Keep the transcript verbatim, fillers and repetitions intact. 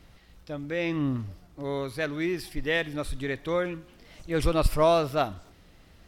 também o Zé Luiz Fidelis, nosso diretor, e o Jonas Froza,